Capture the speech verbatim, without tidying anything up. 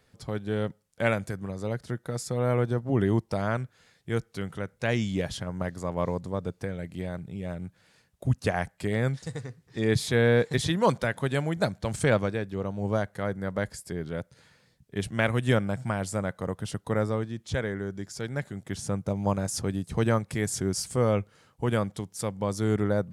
hogy ellentétben az Electric Castle-el, hogy a buli után jöttünk le teljesen megzavarodva, de tényleg ilyen, ilyen kutyákként, és, és így mondták, hogy amúgy nem tudom, fél vagy egy óra múlva el kell adni a backstage-et, és mert hogy jönnek más zenekarok, és akkor ez ahogy így cserélődik, szóval nekünk is szerintem van ez, hogy így hogyan készülsz föl, hogyan tudsz abba az őrületbe